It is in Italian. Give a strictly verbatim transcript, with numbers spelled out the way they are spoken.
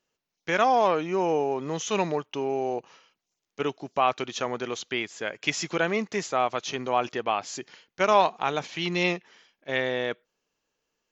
Però io non sono molto preoccupato, diciamo, dello Spezia, che sicuramente sta facendo alti e bassi, però alla fine eh,